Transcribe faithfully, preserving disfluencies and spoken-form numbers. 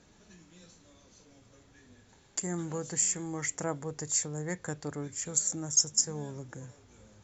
кем в будущем может работать человек который учился на социолога